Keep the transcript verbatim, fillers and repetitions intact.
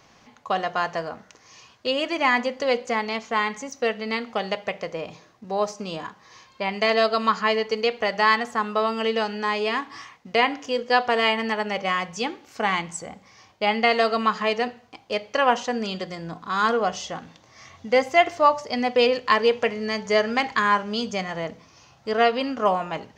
കൊലപാതകം. ഏത് രാജ്യത്ത് വെച്ചാണ് ഫ്രാൻസിസ് ഫെർഡിനാൻഡ് കൊല്ലപ്പെട്ടത്? ബോസ്നിയ. രണ്ടാം ലോക മഹായുദ്ധത്തിൻ്റെ പ്രധാന സംഭവങ്ങളിലൊന്നായ ഡൺകിർക്ക് പലായനം നടന്ന രാജ്യം ഫ്രാൻസ്. രണ്ടാം ലോക മഹായുദ്ധം എത്ര വർഷം നീണ്ടുനിന്നു? ആറ് വർഷം. ഡെസേർട്ട് ഫോക്സ് എന്ന പേരിൽ അറിയപ്പെടുന്ന ജർമ്മൻ ആർമി ജനറൽ ഇറവിൻ റോമ്മൽ.